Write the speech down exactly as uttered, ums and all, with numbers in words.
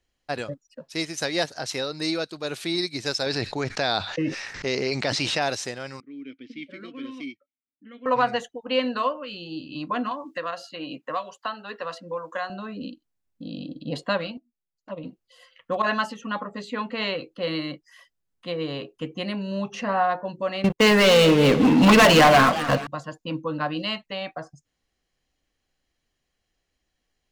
Claro. Sí, sí, sabías hacia dónde iba tu perfil, quizás a veces cuesta Sí, eh, encasillarse, ¿no? En un rubro pero específico, luego pero lo sí. luego lo vas Mm, descubriendo y y bueno, te vas y te va gustando y te vas involucrando y y y está bien, está bien. Luego, además, es una profesión que que que que tiene mucha componente de muy variada. O sea, tú pasas tiempo en gabinete, pasas